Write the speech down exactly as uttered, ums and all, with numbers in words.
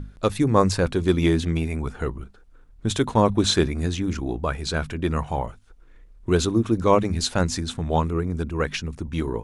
A few months after Villiers' meeting with Herbert, Mister Clark was sitting as usual by his after-dinner hearth, resolutely guarding his fancies from wandering in the direction of the bureau.